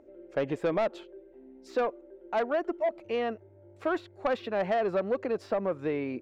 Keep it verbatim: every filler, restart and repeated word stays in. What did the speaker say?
Thank you so much. So I read the book, and first question I had is I'm looking at some of the